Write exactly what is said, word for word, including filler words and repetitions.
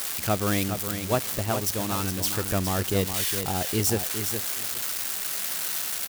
covering, covering what the hell is going on in this crypto market. Uh, is it is it